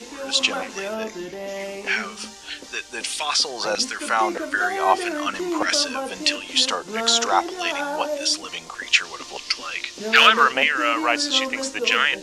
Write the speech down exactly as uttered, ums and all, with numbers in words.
just generally that have that, that fossils as they're found are very often unimpressive until you start extrapolating what this living creature would have looked like. However, Mayra writes that she thinks the giant